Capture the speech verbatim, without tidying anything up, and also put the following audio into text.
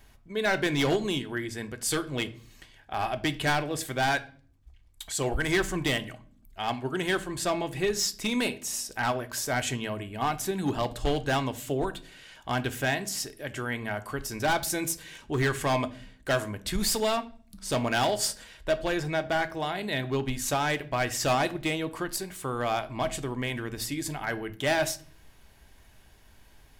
may not have been the only reason, but certainly uh, a big catalyst for that. So we're going to hear from Daniel. Um, we're going to hear from some of his teammates, Alex Sachignotti-Janssen, who helped hold down the fort on defense during uh, Critzen's absence. We'll hear from Garvin Metusala, someone else that plays in that back line, and will be side by side with Daniel Kritzen for uh, much of the remainder of the season, I would guess.